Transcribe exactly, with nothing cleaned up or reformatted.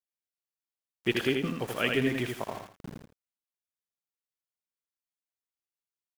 Wir treten auf eigene Gefahr.